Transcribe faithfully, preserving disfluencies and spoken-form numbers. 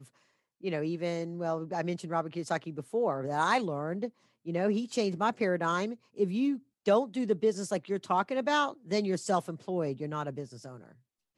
you know, even, well, I mentioned Robert Kiyosaki before, that I learned, you know, he changed my paradigm. If you don't do the business like you're talking about, then you're self-employed. You're not a business owner.